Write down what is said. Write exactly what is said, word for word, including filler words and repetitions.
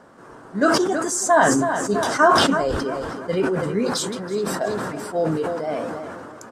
Looking at the sun, we calculated that it would reach Tarifa before midday.